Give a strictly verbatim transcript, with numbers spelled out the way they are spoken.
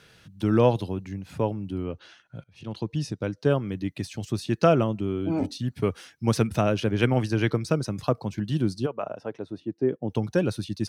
de l'ordre d'une forme de euh, philanthropie, c'est pas le terme, mais des questions sociétales hein, de, mmh. du type. Euh, moi, ça me, je l'avais jamais envisagé comme ça, mais ça me frappe quand tu le dis de se dire, bah, c'est vrai que la société en tant que telle, la société